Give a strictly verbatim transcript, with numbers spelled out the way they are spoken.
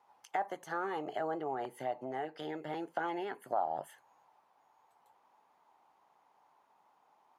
At the time, Illinois had no campaign finance laws.